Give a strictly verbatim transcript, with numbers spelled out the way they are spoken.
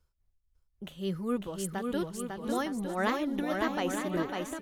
ঘেঁহুৰ বস্তাটোত মই মৰা এন্দুৰ এটা পাইছিলোঁ।